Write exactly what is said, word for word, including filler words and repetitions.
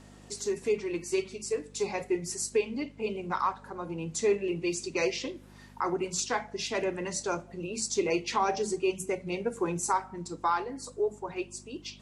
to the Federal Executive to have them suspended pending the outcome of an internal investigation. I would instruct the Shadow Minister of Police to lay charges against that member for incitement of violence or for hate speech.